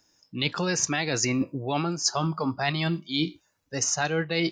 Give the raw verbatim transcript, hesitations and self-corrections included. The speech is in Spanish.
Nicholas Magazine, Woman's Home Companion y The Saturday